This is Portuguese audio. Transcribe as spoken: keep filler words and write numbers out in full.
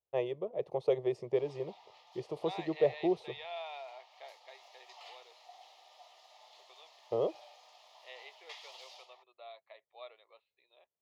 Paranaíba, aí tu consegue ver isso em Teresina. E se tu for ah, seguir é, o percurso... É, isso aí a... Hã? É, esse é o fenômeno da caipora, o negócio assim, não é?